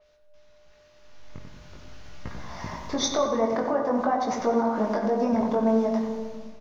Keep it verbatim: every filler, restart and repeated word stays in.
Ты что, блядь, какое там качество нахрен, когда денег в доме нет?